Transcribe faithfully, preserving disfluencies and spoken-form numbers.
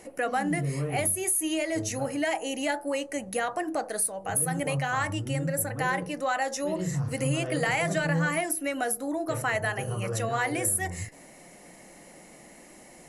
प्रबंध S C C L Johilla area को एक ज्ञापन पत्र सौंपा। संघ ने कहा कि केंद्र सरकार के द्वारा जो विधेयक लाया जा रहा है उसमें मजदूरों का फायदा नहीं है। चौवालीस